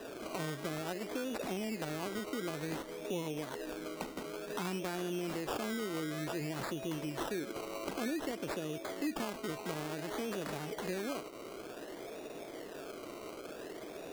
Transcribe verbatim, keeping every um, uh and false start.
all biographers and biography lovers worldwide. I'm Bioamanda Sonia Williams in Washington, D C On each episode, we talk with biographers about their work.